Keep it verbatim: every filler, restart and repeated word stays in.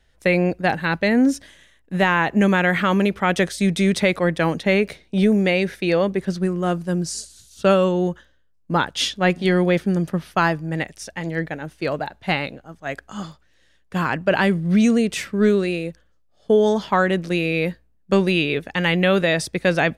thing that happens that no matter how many projects you do take or don't take, you may feel, because we love them so much, like you're away from them for five minutes and you're going to feel that pang of like, oh God. But I really, truly, wholeheartedly believe, and I know this because I've